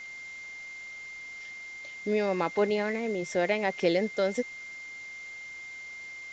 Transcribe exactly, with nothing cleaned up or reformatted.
Mi mamá ponía una emisora en aquel entonces